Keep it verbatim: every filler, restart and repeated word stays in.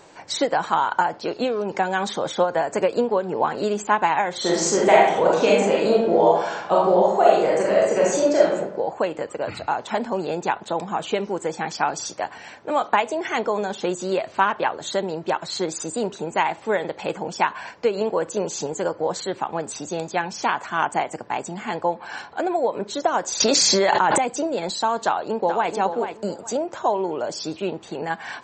是的哈，啊，就一如你刚刚所说的，这个英国女王伊丽莎白二世是在昨天这个英国呃国会的这个这个新政府国会的这个呃传统演讲中哈宣布这项消息的。那么白金汉宫呢随即也发表了声明，表示习近平在夫人的陪同下对英国进行这个国事访问期间将下榻在这个白金汉宫。呃，那么我们知道，其实啊，在今年稍早，英国外交部已经透露了习近平呢